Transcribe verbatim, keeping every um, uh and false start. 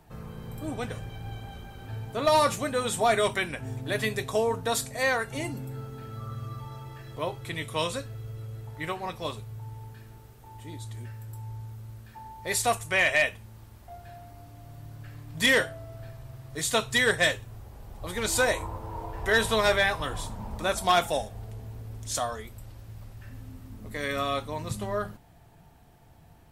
Ooh, window. The large window is wide open, letting the cold dusk air in. Well, can you close it? You don't want to close it. Jeez, dude. Hey, stuffed bear head. Deer. A stuffed deer head. I was gonna say, bears don't have antlers, but that's my fault. Sorry. Okay, uh, go in this door.